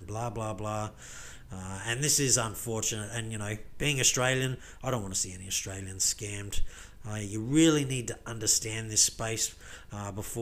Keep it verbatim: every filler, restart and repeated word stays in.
blah blah blah. Uh, and this is unfortunate, and you know, being Australian, I don't want to see any Australians scammed. Uh, you really need to understand this space uh, before